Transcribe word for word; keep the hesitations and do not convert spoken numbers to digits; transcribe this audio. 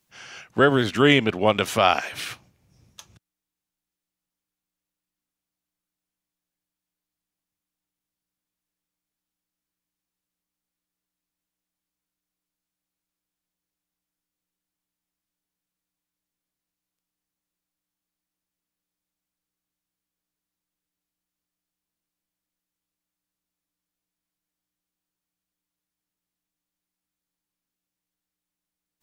Rivers Dream at one to five.